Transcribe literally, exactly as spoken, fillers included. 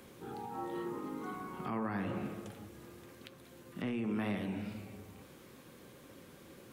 All right. Amen.